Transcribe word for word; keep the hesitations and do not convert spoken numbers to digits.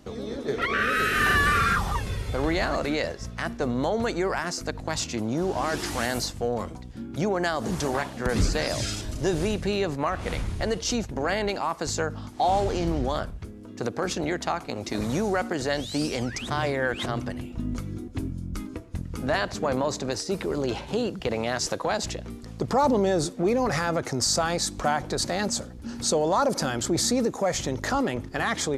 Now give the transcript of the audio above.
You do. The reality is, at the moment you're asked the question, you are transformed. You are now the director of sales, the V P of marketing, and the chief branding officer all in one. To the person you're talking to, you represent the entire company. That's why most of us secretly hate getting asked the question. The problem is we don't have a concise, practiced answer. So a lot of times we see the question coming and actually